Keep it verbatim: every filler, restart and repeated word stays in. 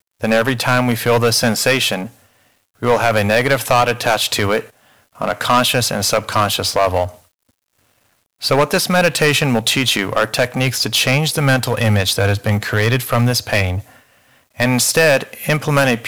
then every time we feel this sensation, we will have a negative thought attached to it on a conscious and subconscious level. So what this meditation will teach you are techniques to change the mental image that has been created from this pain and instead implement a